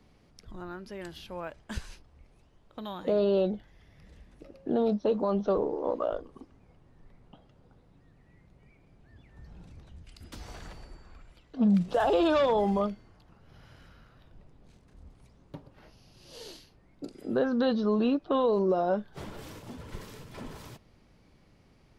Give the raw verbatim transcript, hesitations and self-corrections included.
Hold on, I'm taking a shot. Hold on. Dang. Let me take one too. Hold on. Damn! This bitch lethal.